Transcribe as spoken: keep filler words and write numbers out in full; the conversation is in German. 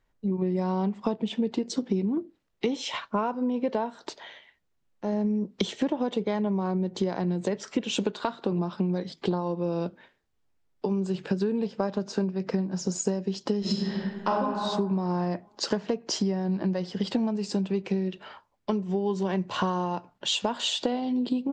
Julian, freut mich mit dir zu reden. Ich habe mir gedacht, ähm, ich würde heute gerne mal mit dir eine selbstkritische Betrachtung machen, weil ich glaube, um sich persönlich weiterzuentwickeln, ist es sehr wichtig, ab und zu mal zu reflektieren, in welche Richtung man sich so entwickelt und wo so ein paar Schwachstellen liegen.